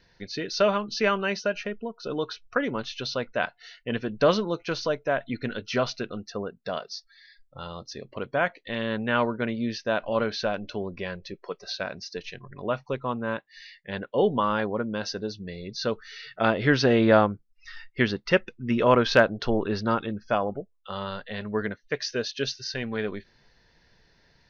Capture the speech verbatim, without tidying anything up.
You can see it. So how, see how nice that shape looks? It looks pretty much just like that. And if it doesn't look just like that, you can adjust it until it does. Uh, let's see, I'll put it back, and now we're going to use that auto satin tool again to put the satin stitch in. We're going to left click on that, and oh my, what a mess it has made. So uh, here's a um, here's a tip: the auto satin tool is not infallible, uh, and we're going to fix this just the same way that we